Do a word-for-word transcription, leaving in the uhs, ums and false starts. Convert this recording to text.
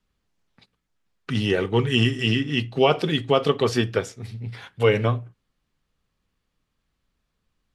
Y algún, y, y, y cuatro, y cuatro cositas. Bueno,